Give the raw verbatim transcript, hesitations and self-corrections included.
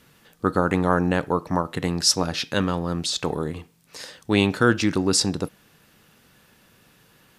regarding our network marketing slash M L M story. We encourage you to listen to the